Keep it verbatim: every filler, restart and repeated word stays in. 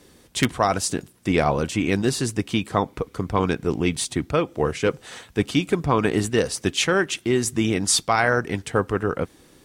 to Protestant theology, and this is the key comp- component that leads to Pope worship. The key component is this: the church is the inspired interpreter of